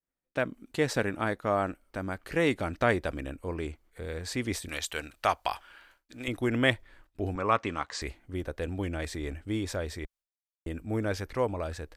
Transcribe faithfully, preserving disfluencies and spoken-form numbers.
Tämän keesarin aikaan tämä kreikan taitaminen oli ö, sivistyneistön tapa. Niin kuin me puhumme latinaksi viitaten muinaisiin viisaisiin, niin muinaiset roomalaiset